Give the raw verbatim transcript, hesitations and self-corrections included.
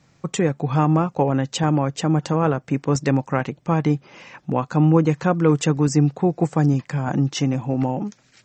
Changamoto ya kuhama kwa wanachama wa chama tawala People's Democratic Party mwaka mmoja kabla uchaguzi mkuu kufanyika nchini humo.